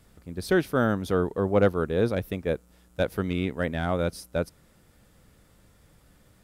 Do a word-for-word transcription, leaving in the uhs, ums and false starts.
looking to search firms or, or whatever it is. I think that, that for me right now, that's, that's